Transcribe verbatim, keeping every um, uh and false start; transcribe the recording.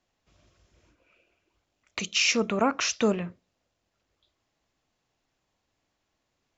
ты че дурак что ли